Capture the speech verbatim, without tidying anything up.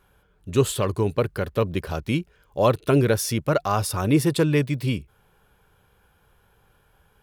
جو سڑکوں پر کرتب دکھاتی اور تنگ رسی پر آسانی سے چل لیتی تھی۔